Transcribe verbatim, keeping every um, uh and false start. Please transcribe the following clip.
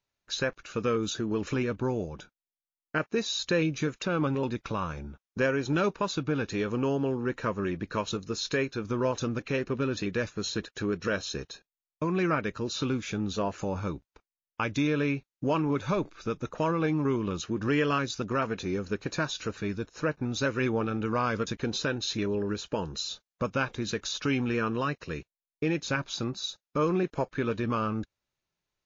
except for those who will flee abroad. At this stage of terminal decline, there is no possibility of a normal recovery because of the state of the rot and the capability deficit to address it. Only radical solutions are for hope. Ideally, one would hope that the quarreling rulers would realize the gravity of the catastrophe that threatens everyone and arrive at a consensual response, but that is extremely unlikely. In its absence, only popular demand